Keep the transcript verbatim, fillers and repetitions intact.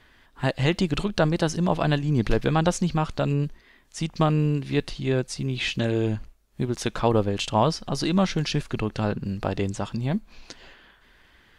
Hält die gedrückt, damit das immer auf einer Linie bleibt. Wenn man das nicht macht, dann sieht man, wird hier ziemlich schnell übelste Kauderwelsch draus. Also immer schön Shift gedrückt halten bei den Sachen hier.